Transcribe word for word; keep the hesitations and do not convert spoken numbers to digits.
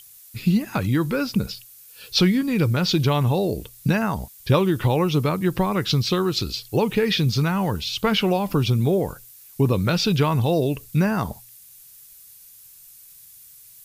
Yeah, your business. So you need a message on hold. Now, tell your callers about your products and services, locations and hours, special offers, and more with a message on hold now.